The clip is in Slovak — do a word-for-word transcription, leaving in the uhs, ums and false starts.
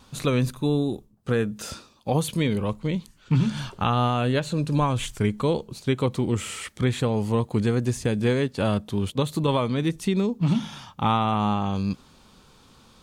v Slovensku pred ôsmimi rokmi. Mm-hmm. A ja som tu mal striko. Striko tu už prišiel v roku deväťdesiatdeväť a tu dostudoval medicínu. Mm-hmm. A